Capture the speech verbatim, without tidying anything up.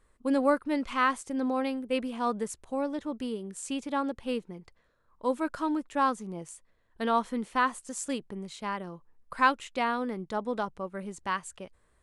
When the workmen passed in the morning, they beheld this poor little being seated on the pavement, overcome with drowsiness, and often fast asleep in the shadow, crouched down and doubled up over his basket.